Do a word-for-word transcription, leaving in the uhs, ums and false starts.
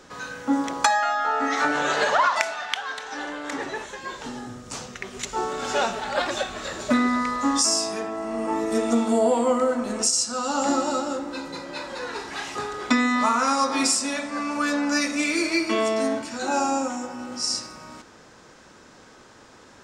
Sitting in the morning sun, I'll be sitting when the evening comes.